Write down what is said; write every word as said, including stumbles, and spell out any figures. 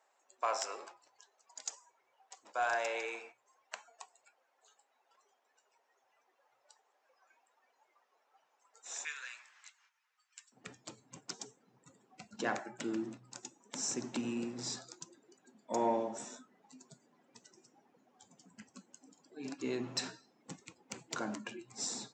puzzle by filling capital cities of related countries.